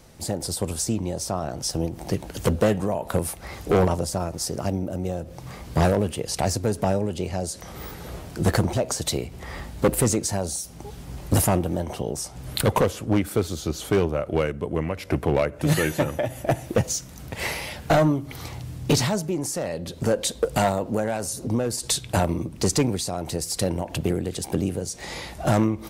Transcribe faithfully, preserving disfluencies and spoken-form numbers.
sense of sort of senior science. I mean, the, the bedrock of all other sciences. I'm a mere biologist. I suppose biology has the complexity, but physics has the fundamentals. Of course, we physicists feel that way, but we're much too polite to say so. Yes. Um, it has been said that uh, whereas most um, distinguished scientists tend not to be religious believers, um,